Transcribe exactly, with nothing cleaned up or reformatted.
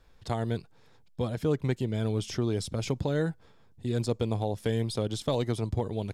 retirement. But I feel like Mickey Mantle was truly a special player. He ends up in the Hall of Fame, so I just felt like it was an important one to